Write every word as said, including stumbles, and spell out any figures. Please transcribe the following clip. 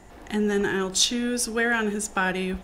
And then I'll choose where on his body